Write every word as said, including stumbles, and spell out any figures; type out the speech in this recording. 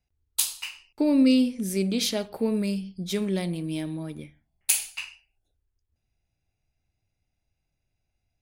Kumi zidisha kumi jumla ni mia moja.